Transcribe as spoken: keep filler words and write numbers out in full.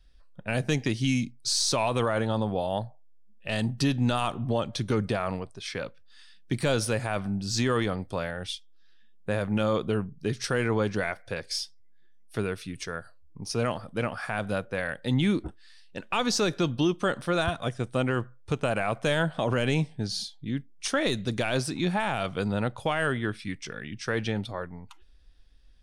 And I think that he saw the writing on the wall and did not want to go down with the ship because they have zero young players. They have no, they're, they've traded away draft picks for their future. And so they don't, they don't have that there. And you, and obviously like the blueprint for that, like the Thunder put that out there already, is you trade the guys that you have and then acquire your future. You trade James Harden.